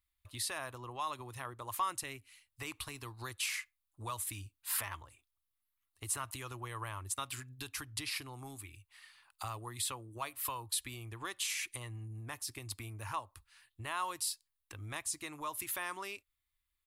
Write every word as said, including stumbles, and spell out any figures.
Like you said a little while ago with Harry Belafonte, they play the rich, wealthy family. It's not the other way around. It's not the, the traditional movie uh, where you saw white folks being the rich and Mexicans being the help. Now it's the Mexican wealthy family